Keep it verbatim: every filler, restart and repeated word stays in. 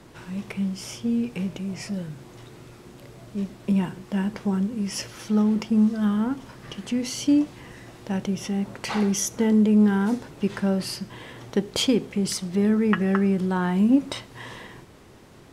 I can see it is, uh, it, yeah, that one is floating up. Did you see? That is actually standing up because the tip is very, very light.